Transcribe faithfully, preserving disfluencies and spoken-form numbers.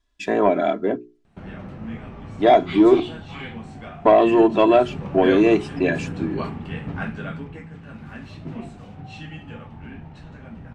Şey var abi. Ya diyor bazı odalar boyaya ihtiyaç duyuyor.